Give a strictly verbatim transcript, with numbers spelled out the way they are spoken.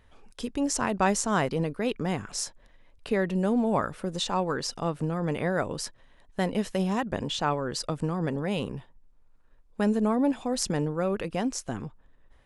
keeping side by side in a great mass, cared no more for the showers of Norman arrows than if they had been showers of Norman rain. When the Norman horsemen rode against them,